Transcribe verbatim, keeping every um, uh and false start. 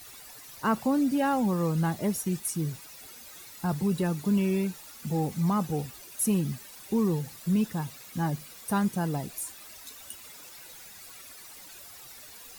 Akụ ndị a hụrụ na F C T Abuja gụnyere bụ Marble, Tin, Uro, Mica na Tantalite.